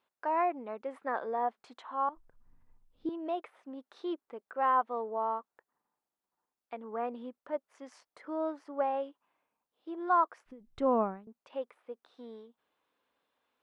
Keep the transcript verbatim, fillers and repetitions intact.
gardener does not love to talk. He makes me keep the gravel walk. And when he puts his tools away, he locks the door and takes the key.